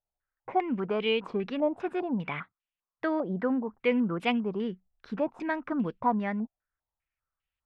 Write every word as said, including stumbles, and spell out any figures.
큰 무대를 즐기는 체질입니다. 또 이동국 등 노장들이 기대치만큼 못하면